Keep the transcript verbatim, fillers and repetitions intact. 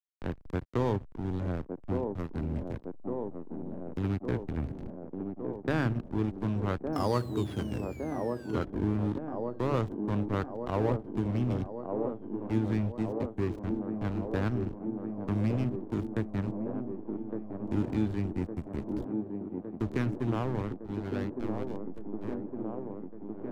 At the top we'll have one thousand meters. Kilometers, kilometers. Then we'll convert hours to seconds. But we'll first convert hours to minutes using this equation, and then from minutes to seconds using this equation. To cancel hours, we'll write hours.